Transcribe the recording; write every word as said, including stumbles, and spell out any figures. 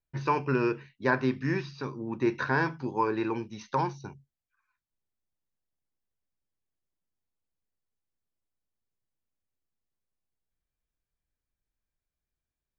Par exemple, il y a des bus ou des trains pour euh, les longues distances.